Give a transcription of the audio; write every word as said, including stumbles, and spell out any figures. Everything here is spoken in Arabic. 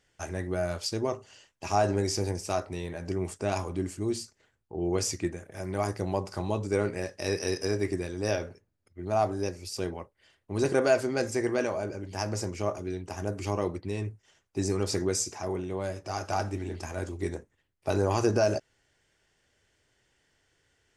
هناك بقى في سايبر لحد ما اجي مثلا الساعه اتنين، اديله المفتاح واديله الفلوس وبس كده. يعني واحد كان مضى كان مضى تقريبا إع- إع- اعدادي كده لعب في الملعب، اللعب في السايبر. ومذاكره بقى في ما تذاكر بقى لو قبل قبل الامتحان مثلا بشهر، قبل الامتحانات بشهر او باتنين، تلزم نفسك بس تحاول اللي هو تع- تعدي من الامتحانات وكده. فانا لو حاطط ده